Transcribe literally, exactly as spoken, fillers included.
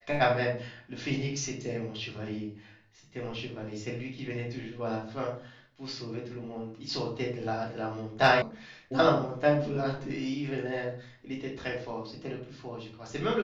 quand même. Le phénix, c'était mon chevalier. C'était mon chevalier. C'est lui qui venait toujours à la fin pour sauver tout le monde. Il sortait de la, de la montagne. Dans la montagne volante, il venait. Il était très fort. C'était le plus fort, je crois. C'est même